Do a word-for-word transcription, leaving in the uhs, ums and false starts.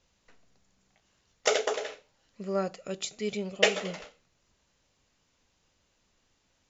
влад а четыре гробы